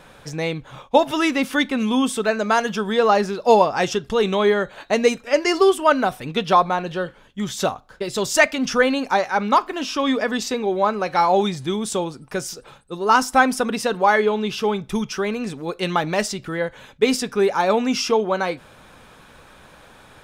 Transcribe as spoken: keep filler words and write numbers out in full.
his name. Hopefully they freaking lose, so then the manager realizes, oh, I should play Neuer, and they and they lose one nothing. Good job, manager. You suck. Okay, so second training, I, I'm not going to show you every single one like I always do, so, because the last time somebody said, why are you only showing two trainings in my Messi career? Basically, I only show when I